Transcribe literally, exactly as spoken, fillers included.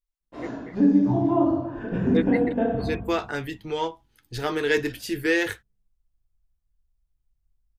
Je suis trop fort. Vas-y, la prochaine fois, invite-moi. Je ramènerai des petits verres.